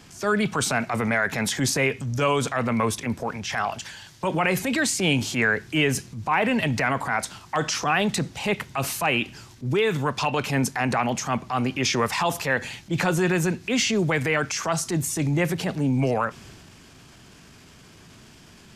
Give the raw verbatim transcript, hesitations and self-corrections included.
thirty percent of Americans who say those are the most important challenge. But what I think you're seeing here is Biden and Democrats are trying to pick a fight with Republicans and Donald Trump on the issue of health care because it is an issue where they are trusted significantly more